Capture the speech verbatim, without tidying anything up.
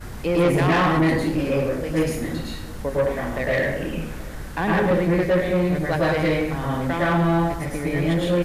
is not meant to be a replacement for trauma therapy. I'm really researching, reflecting on trauma experientially